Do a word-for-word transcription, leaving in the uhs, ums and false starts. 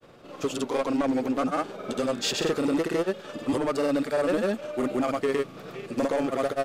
সুযোগ কখন নাম মগন না জানাল শেষে এখানে দেখে ধন্যবাদ জানানোর কারণে উনি আমাকে নকম